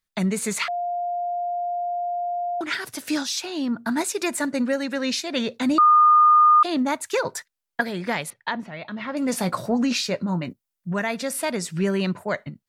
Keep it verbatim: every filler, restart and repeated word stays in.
And this is how you don't have to feel shame unless you did something really, really shitty. And shame, that's guilt. Okay, you guys, I'm sorry. I'm having this like holy shit moment. What I just said is really important.